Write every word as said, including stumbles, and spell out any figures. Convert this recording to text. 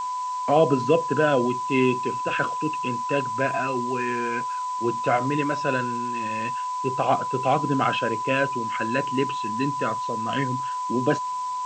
اه بالظبط بقى، وتفتحي خطوط انتاج بقى و... وتعملي مثلا آه، تتع... تتعاقدي مع شركات ومحلات لبس اللي انت هتصنعيهم وبس.